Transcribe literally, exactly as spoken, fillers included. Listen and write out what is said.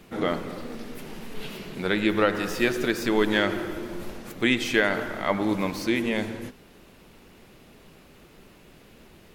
Дорогие братья и сестры, сегодня в притче о блудном сыне